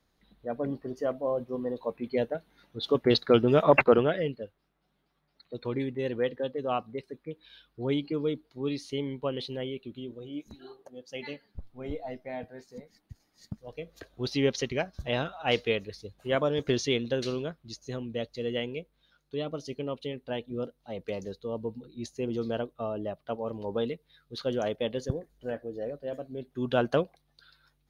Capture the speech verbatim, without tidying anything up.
यहाँ पर मैं फिर से अब जो मैंने कॉपी किया था उसको पेस्ट कर दूंगा, अब करूँगा एंटर। तो थोड़ी देर वेट करते तो आप देख सकते हैं वही के वही पूरी सेम इंफॉर्मेशन आई है, क्योंकि वही वेबसाइट है, वही आईपी एड्रेस है। ओके, उसी वेबसाइट का यहाँ आईपी एड्रेस है। तो यहाँ पर मैं फिर से एंटर करूँगा जिससे हम बैक चले जाएंगे। तो यहाँ पर सेकंड ऑप्शन है ट्रैक योर आईपी एड्रेस। तो अब इससे जो मेरा लैपटॉप और मोबाइल है उसका जो आईपी एड्रेस है वो ट्रैक हो जाएगा। तो यहाँ पर मैं टू डालता हूँ,